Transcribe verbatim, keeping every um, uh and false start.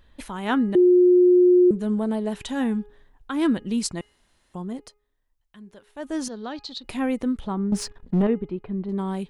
If I am no than when I left home, I am at least no from it, and that feathers are lighter to carry than plums, nobody can deny.